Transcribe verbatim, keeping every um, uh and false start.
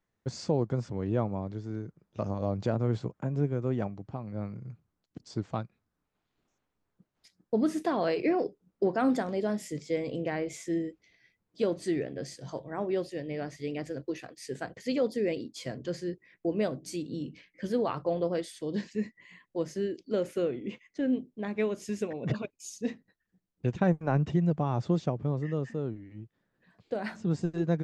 瘦的跟什么一样吗？就是老老人家都会说，啊，这个都养不胖这样子，不吃饭。我不知道哎、欸，因为我我刚刚讲那段时间应该是幼稚园的时候，然后我幼稚园那段时间应该真的不喜欢吃饭，可是幼稚园以前就是我没有记忆，可是我阿公都会说，就是我是垃圾鱼，就是拿给我吃什么我都会吃。也太难听了吧！说小朋友是垃圾鱼，对啊，是不是那个